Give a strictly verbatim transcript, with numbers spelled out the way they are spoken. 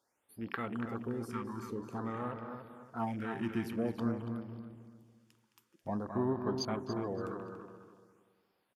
recording the voice and also camera, and uh, it is working wonderful, for example, or